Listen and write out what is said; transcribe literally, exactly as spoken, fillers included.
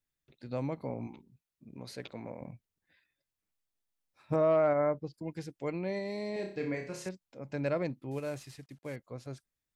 Te toma como, no sé, como, ah, pues como que se pone, te mete a hacer, a tener aventuras y ese tipo de cosas.